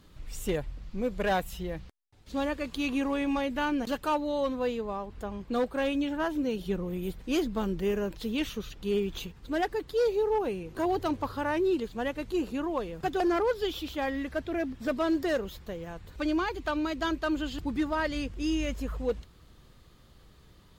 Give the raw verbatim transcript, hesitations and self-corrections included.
Все. Мы братья. Смотря какие герои Майдана, за кого он воевал там. На Украине же разные герои есть. Есть бандеровцы, есть шушкевичи. Смотря какие герои. Кого там похоронили, смотря каких героев. Которые народ защищали или которые за Бандеру стоят. Понимаете, там Майдан, там же убивали и этих вот